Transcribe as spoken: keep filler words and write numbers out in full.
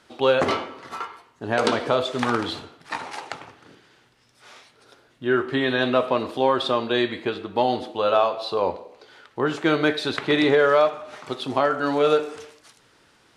split and have my customers European end up on the floor someday because the bone split out. So we're just going to mix this kitty hair up, put some hardener with it,